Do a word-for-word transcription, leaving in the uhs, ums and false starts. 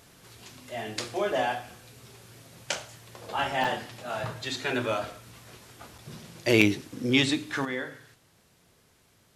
And before that, I had uh, just kind of a, a music career.